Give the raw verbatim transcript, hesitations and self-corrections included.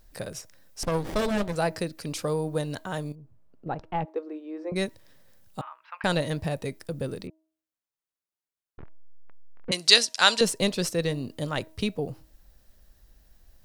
Cause so so long as I could control when I'm like actively using it, um, some kind of empathic ability. And just I'm just interested in in like people.